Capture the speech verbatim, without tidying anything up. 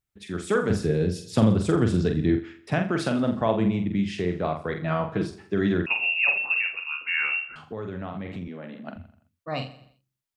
your services, some of the services that you do, ten percent of them probably need to be shaved off right now because they're either or they're not making you any money. Right.